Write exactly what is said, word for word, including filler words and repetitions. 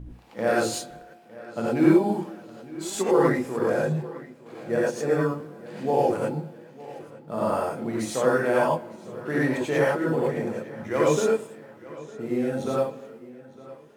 as a new story thread gets interwoven. Uh, we started out the previous chapter looking at Joseph. He ends up